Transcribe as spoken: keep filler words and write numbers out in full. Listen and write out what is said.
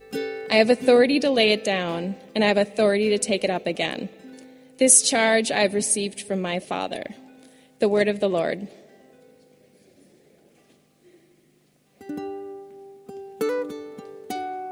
I have authority to lay it down, and I have authority to take it up again. This charge I have received from my Father. The word of the Lord.